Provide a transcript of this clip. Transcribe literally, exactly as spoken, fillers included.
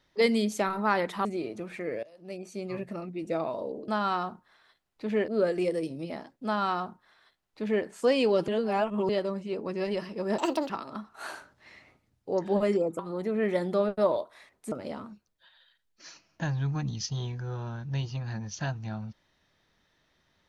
跟你想法也差，自己就是内心就是可能比较，那就是恶劣的一面，那就是所以我觉得 L 这些东西，我觉得也也也很正常啊，我不会觉得怎么，就是人都有怎么样。但如果你是一个内心很善良，